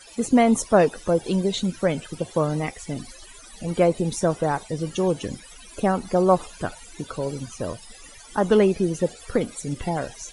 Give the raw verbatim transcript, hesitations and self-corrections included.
This man spoke both English and French with a foreign accent, and gave himself out as a Georgian. Count Galofta, he called himself. I believe he was a prince in Paris.